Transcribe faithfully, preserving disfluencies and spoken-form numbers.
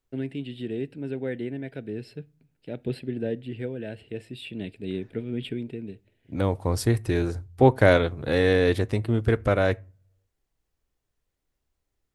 Eu não entendi direito, mas eu guardei na minha cabeça que é a possibilidade de reolhar, reassistir, né? Que daí provavelmente eu ia entender. Não, com certeza. Pô, cara, é, já tem que me preparar